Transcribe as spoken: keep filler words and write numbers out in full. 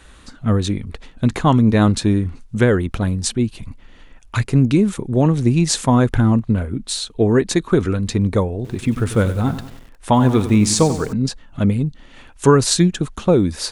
I resumed, and calming down to very plain speaking. I can give one of these five-pound notes, or its equivalent in gold, if you prefer that, five of these sovereigns, I mean, for a suit of clothes